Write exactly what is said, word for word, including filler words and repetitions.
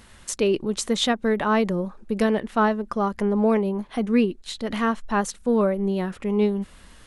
state which the shepherd idyll, begun at five o'clock in the morning, had reached at half past four in the afternoon.